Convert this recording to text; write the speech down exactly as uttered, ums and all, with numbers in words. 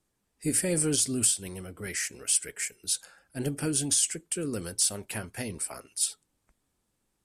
He favors loosening immigration restrictions and imposing stricter limits on campaign funds.